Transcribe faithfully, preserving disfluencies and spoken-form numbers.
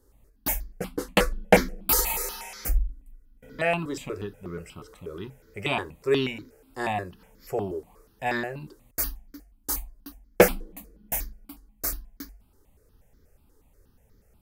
And we should hit the rim shots clearly. Again, three and four and.